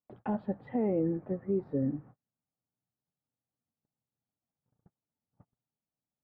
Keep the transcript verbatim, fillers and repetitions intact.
Ascertain the reason.